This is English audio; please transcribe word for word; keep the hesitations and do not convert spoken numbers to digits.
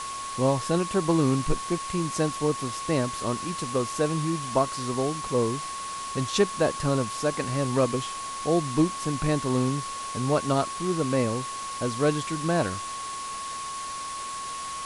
Well, Senator Balloon put fifteen cents worth of stamps on each of those seven huge boxes of old clothes, and shipped that ton of second-hand rubbish, old boots and pantaloons, and what not through the mails as registered matter.